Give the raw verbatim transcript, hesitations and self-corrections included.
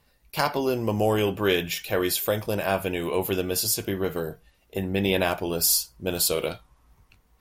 Cappelen Memorial Bridge carries Franklin Avenue over the Mississippi River in Minneapolis, Minnesota.